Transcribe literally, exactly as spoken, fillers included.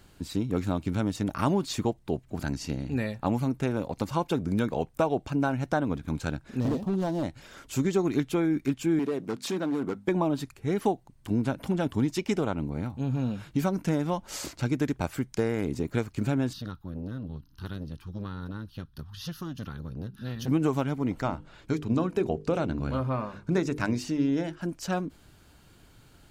씨, 여기서 나온 김사면 씨는 아무 직업도 없고 당시에 네. 아무 상태의 어떤 사업적 능력이 없다고 판단을 했다는 거죠, 경찰은. 네. 근데 통장에 주기적으로 일주일, 일주일에 며칠 간격으로 몇백만 원씩 계속 통장, 통장에 돈이 찍히더라는 거예요. 음흠. 이 상태에서 자기들이 봤을 때 이제 그래서 김사면 씨 갖고 있는 뭐 다른 이제 조그마한 기업들 혹시 실소유주를 줄 알고 있는 네. 주변 조사를 해보니까 여기 돈 나올 데가 없더라는 거예요. 아하. 근데 이제 당시에 한참